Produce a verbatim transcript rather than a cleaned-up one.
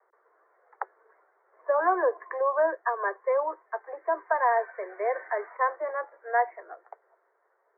Solo los clubes amateurs aplican para ascender al Championnat National.